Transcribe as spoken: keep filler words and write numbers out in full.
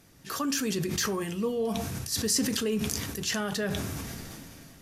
Contrary to Victorian law, specifically the Charter